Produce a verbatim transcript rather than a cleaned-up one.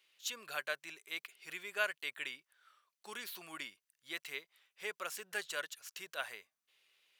पश्चिम घाटातील एक हिरवीगार टेकडी कुरीसुमुडी येथे हे प्रसिद्ध चर्च स्थित आहे.